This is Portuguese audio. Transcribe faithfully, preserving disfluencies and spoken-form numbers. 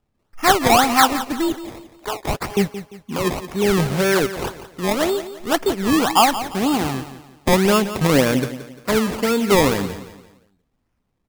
Hi there, how was the beach? My skin hurts. Really? Look at you, all tan. I'm not tanned. I'm sunburned.